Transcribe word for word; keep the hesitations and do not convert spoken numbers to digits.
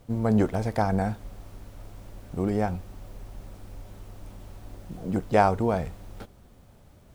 มันหยุดราชการนะรู้หรือยังหยุดยาวด้วย